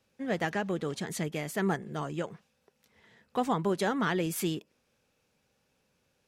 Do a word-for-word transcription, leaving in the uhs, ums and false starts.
為大家報道詳細嘅新聞內容。國防部長馬里士